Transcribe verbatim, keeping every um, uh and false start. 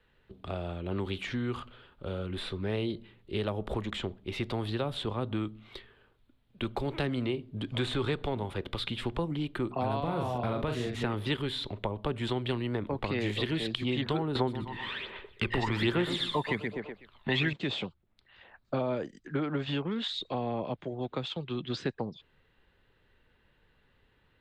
euh, la nourriture, euh, le sommeil et la reproduction. Et cette envie-là sera de, de contaminer, de, de se répandre en fait. Parce qu'il ne faut pas oublier qu'à ah, la base, à la base okay. c'est un virus. On ne parle pas du zombie en lui-même, on okay, parle du virus okay. qui du est dans le zombie. Et pour le virus... Ok, ok, ok. Mais j'ai une question. Euh, le, le virus a, a pour vocation de, de s'étendre.